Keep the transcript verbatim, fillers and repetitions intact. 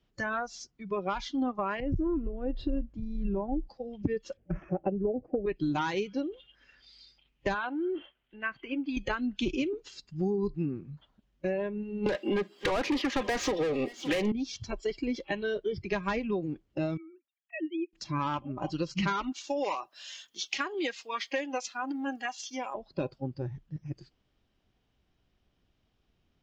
dass überraschenderweise Leute, die Long-Covid, an Long-Covid leiden, dann, nachdem die dann geimpft wurden, ähm, eine deutliche Verbesserung, wenn nicht tatsächlich eine richtige Heilung ähm, erlebt haben. Also das kam vor. Ich kann mir vorstellen, dass Hahnemann das hier auch darunter hätte